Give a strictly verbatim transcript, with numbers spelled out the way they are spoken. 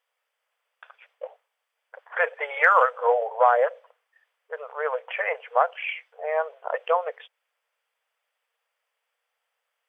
fifty-year-ago riot didn't really change much, and I don't expect